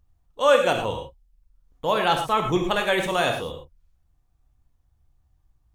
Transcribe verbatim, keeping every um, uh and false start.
ঐ গাধ, তই ৰাস্তাৰ ভুল ফালে গাড়ী চলাই আছ।